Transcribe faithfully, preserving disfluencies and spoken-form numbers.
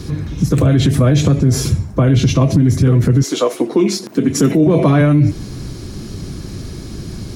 Das ist der Bayerische Freistaat, das Bayerische Staatsministerium für Wissenschaft und Kunst, der Bezirk Oberbayern,